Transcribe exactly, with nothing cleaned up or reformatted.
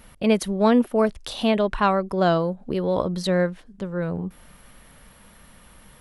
In its one-fourth candle power glow, we will observe the room.